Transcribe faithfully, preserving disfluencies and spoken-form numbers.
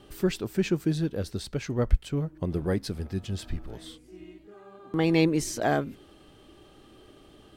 First official visit as the Special Rapporteur on the Rights of Indigenous Peoples. My name is uh,